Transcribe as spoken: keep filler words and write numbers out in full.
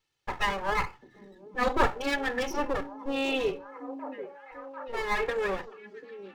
แปลว่าแล้วบทเนี่ยมันไม่ใช่บทที่ร้ายเลย